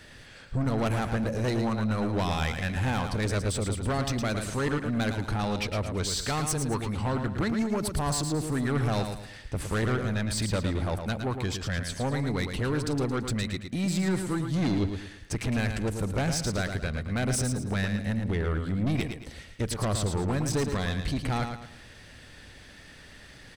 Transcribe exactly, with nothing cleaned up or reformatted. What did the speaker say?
who know what happened, they want to know why and how. Today's episode is brought to you by the Froedtert Medical College of Wisconsin, working hard to bring you what's possible for your health. The Froedtert and M C W Health Network is transforming the way care is delivered to make it easier for you to connect with the best of academic medicine when and where you need it. It's Crossover Wednesday. Brian Peacock